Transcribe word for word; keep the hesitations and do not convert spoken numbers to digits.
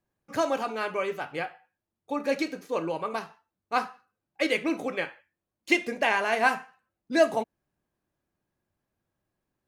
เข้ามาทำงานบริษัทเนี้ยคุณเคยคิดถึงส่วนรวมบ้างไหมฮะไอเด็กรุ่นคุณเนี่ยคิดถึงแต่อะไรฮะเรื่องของ